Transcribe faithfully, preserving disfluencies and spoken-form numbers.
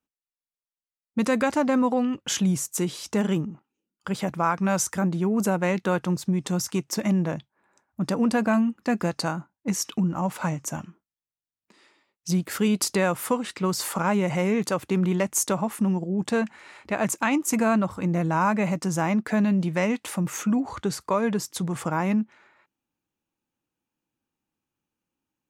Mit der Götterdämmerung schließt sich der Ring. Richard Wagners grandioser Weltdeutungsmythos geht zu Ende und der Untergang der Götter ist unaufhaltsam. Siegfried, der furchtlos freie Held, auf dem die letzte Hoffnung ruhte, der als einziger noch in der Lage hätte sein können, die Welt vom Fluch des Goldes zu befreien,